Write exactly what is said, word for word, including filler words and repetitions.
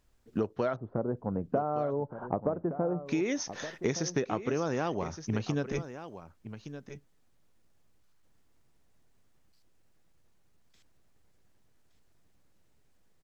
lo puedas usar desconectado. Aparte, ¿sabes qué es? Es este a prueba de agua. Imagínate. Imagínate.